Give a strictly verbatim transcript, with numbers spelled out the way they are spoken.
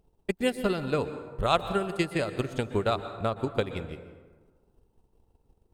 యజ్ఞస్థలంలో ప్రార్థనలు చేసే అదృష్టం కూడా నాకు కలిగింది.